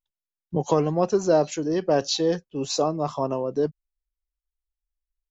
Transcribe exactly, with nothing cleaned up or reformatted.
مکالمات ضبط شدهی بچه، دوستان و خانواده